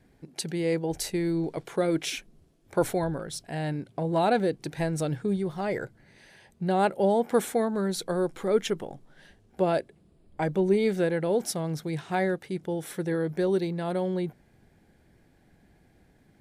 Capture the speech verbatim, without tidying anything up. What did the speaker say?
to be able to approach performers. And a lot of it depends on who you hire. Not all performers are approachable, but I believe that at Old Songs we hire people for their ability not only